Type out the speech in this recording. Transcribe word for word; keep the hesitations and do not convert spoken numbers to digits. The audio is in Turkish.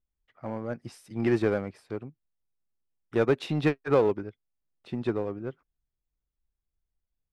Ama ben is- İngilizce demek istiyorum. Ya da Çince de olabilir. Çince de olabilir.